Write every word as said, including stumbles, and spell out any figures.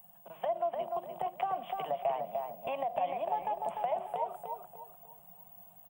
Δεν οδηγούνται καν στη λεκάνη. Είναι τα λίμματα που φεύγουν